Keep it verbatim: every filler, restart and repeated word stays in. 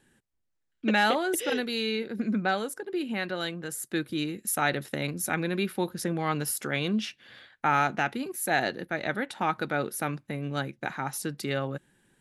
Mel is gonna be Mel is gonna be handling the spooky side of things. I'm gonna be focusing more on the strange. Uh, that being said, if I ever talk about something, like, that has to deal with